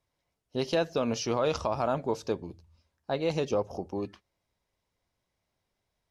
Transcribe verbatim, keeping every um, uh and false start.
یکی از دانشجوهای خواهرم گفته بود اگه حجاب خوب بود